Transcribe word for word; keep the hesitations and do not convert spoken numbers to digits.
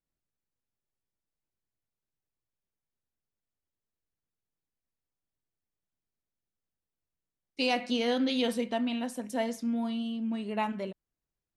Sí, aquí de donde yo soy también la salsa es muy, muy grande.